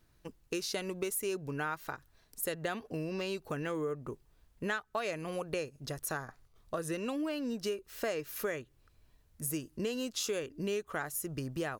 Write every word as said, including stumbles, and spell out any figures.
ehyia no bɛsɛ ebu n'afa sɛ dam nwoma yi kɔ ne rodo na ɔyɛ no de gyata ɔze no ho enyigye fɛ frɛ ze n'enyi kyerɛ n'ekrase baby a